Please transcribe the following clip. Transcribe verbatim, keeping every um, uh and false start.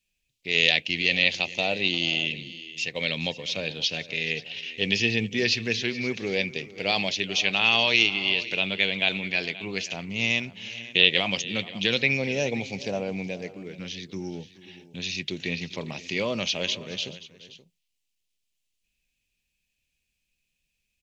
Que aquí viene Hazard y se come los mocos, ¿sabes? O sea que en ese sentido siempre soy muy prudente. Pero vamos, ilusionado y, y esperando que venga el Mundial de Clubes también. Eh, que vamos, no, yo no tengo ni idea de cómo funciona el Mundial de Clubes. No sé si tú, no sé si tú tienes información o sabes sobre eso.